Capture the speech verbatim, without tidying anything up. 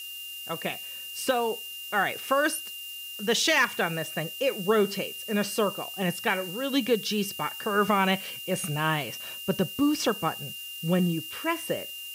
Okay, so, all right, first, the shaft on this thing, it rotates in a circle, and it's got a really good G-spot curve on it. It's nice. But the booster button, when you press it,